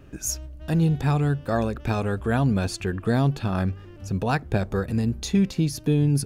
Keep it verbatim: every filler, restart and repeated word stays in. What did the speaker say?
onion powder, garlic powder, ground mustard, ground thyme, some black pepper, and then two teaspoons